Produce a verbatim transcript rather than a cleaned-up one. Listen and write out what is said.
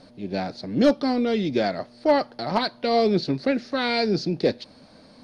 You got some milk on there, you got a fork, a hot dog, and some french fries, and some ketchup.